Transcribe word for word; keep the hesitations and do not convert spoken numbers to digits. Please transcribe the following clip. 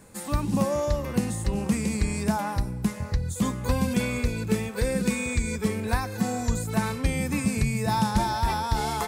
Su amor en su vida, su comida y bebida en la justa medida.